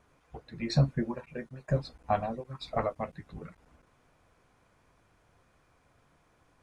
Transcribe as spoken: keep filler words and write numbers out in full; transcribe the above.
Utilizan figuras rítmicas análogas a la partitura.